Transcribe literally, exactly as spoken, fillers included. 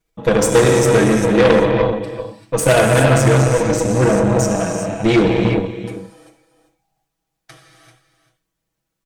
Pero estoy, estoy diciendo yo. O sea, al menos yo estoy seguro, ¿no? O sea, digo, digo.